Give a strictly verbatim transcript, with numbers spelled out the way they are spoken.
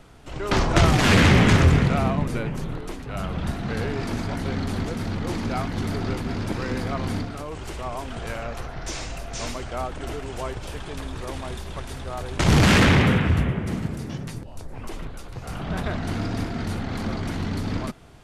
Go down, down, let's go down. Hey, something, let's go down to the river and pray. I don't know the song, yeah. Oh my god, you little white chickens, oh my fucking god. I